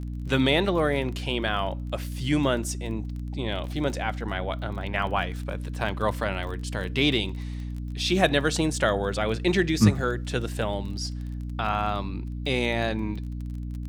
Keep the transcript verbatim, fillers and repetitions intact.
The Mandalorian came out a few months in, you know, a few months after my uh, my now wife, but at the time girlfriend and I were started dating. She had never seen Star Wars. I was introducing mm. her to the films, um, and